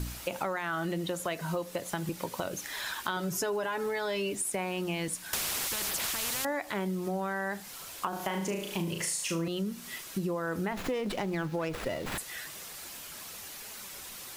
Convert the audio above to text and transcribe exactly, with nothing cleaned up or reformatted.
around and just like hope that some people close. Um, so what I'm really saying is the tighter and more authentic and extreme your message and your voice is,